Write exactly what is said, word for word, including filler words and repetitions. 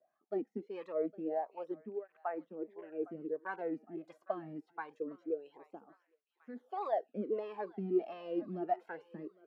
like Sophia Dorothea, was adored by George Louis's younger brothers and despised by George Louis himself. For Philip, it may have been a love at first sight